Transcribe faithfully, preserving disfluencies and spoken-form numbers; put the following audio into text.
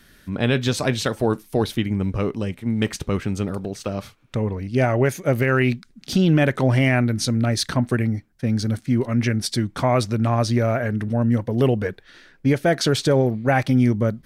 And it just, I just start for, force feeding them po- like mixed potions and herbal stuff. Totally. Yeah. With a very keen medical hand and some nice comforting things and a few unguents to cause the nausea and warm you up a little bit. The effects are still racking you, but